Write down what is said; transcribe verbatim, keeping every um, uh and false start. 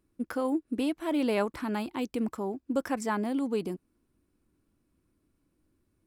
खौ बे फारिलाइआव थानाय आइटेमखौ बोखारजानो लुबैदों।